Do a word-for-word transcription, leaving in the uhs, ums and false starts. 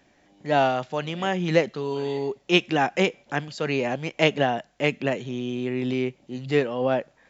ya for Neymar he like to act lah eh I'm sorry I mean act lah act like he really injured or what